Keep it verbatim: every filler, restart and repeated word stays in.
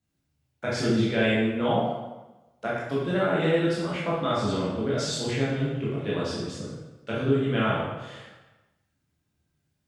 Tak si lidi říkají, no, tak to teda je docela špatná sezóna, to by asi Solskjaer měl jít do prdele, si myslím. Takhle to vidím já, no.